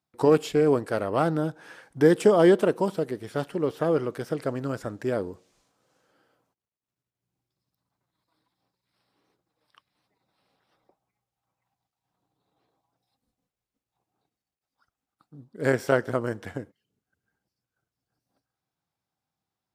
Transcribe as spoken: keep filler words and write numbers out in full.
coche o en caravana. De hecho, hay otra cosa que quizás tú lo sabes, lo que es el Camino de Santiago. Exactamente.